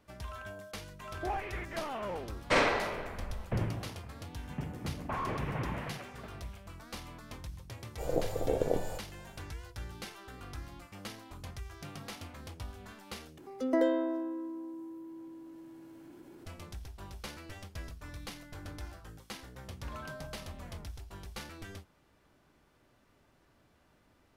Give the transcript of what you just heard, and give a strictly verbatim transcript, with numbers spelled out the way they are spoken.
Way to go!